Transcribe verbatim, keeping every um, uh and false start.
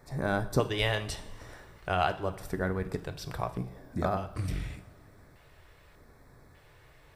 uh, till the end. Uh, I'd love to figure out a way to get them some coffee. Yeah. Uh,